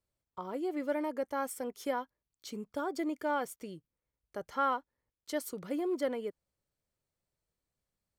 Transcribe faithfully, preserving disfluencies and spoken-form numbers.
आयविवरणगता सङ्ख्या चिन्ताजनिका अस्ति, तथा च सुभयं जनयति।